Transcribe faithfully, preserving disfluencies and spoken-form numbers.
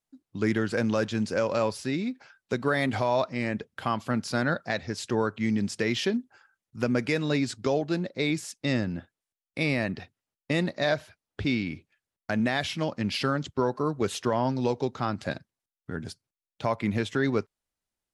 Leaders and Legends, L L C, the Grand Hall and Conference Center at Historic Union Station, the McGinley's Golden Ace Inn, and N F P, a national insurance broker with strong local content. We were just talking history with